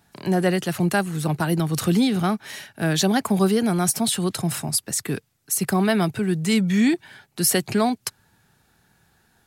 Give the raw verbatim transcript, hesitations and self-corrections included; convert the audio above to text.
Nadalette Lafonta, vous en parlez dans votre livre. Hein. Euh, j'aimerais qu'on revienne un instant sur votre enfance, parce que c'est quand même un peu le début de cette lente